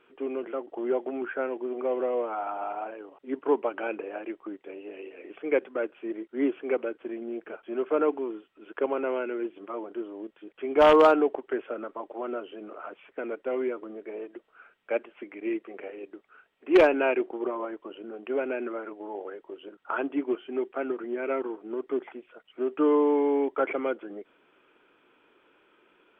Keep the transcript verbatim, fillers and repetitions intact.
tunotla kuuya kumushano kuti ngaurawa haiwa ipropaganda yari kuita iyaiya isingatibatsiri uye isingabatsiri nyika. Zvinofanira kuzikamwa navana veZimbabwe ndezvokuti tingava nokupesana pakuona zvinhu, asi kana tauya kunyika yedu ngatitsigirei nyika yedu. Ndiani ari kuurawa iko zvino, ndivanani vari kurohwa iko zvino. Handiko zvino pano runyararo runototyisa, zvinotokahlamadza nyika.